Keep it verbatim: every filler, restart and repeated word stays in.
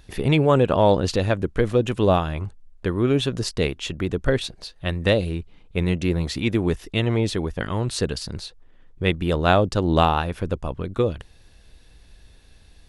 If anyone at all is to have the privilege of lying, the rulers of the state should be the persons, and they, in their dealings either with enemies or with their own citizens, may be allowed to lie for the public good.